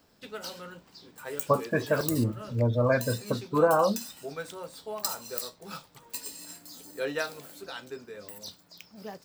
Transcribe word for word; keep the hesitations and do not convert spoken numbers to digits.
Pot fer servir les aletes pectorals 몸에서 소화가 안 돼갖고 열량 흡수가 안 된대요.